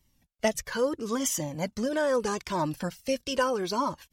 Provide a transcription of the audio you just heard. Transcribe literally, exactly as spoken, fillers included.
That's code LISTEN at Blue Nile dot com for fifty dollars off.